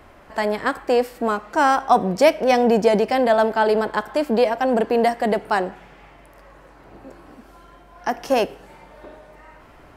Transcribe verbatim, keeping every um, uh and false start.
Katanya aktif, maka objek yang dijadikan dalam kalimat aktif dia akan berpindah ke depan. A cake.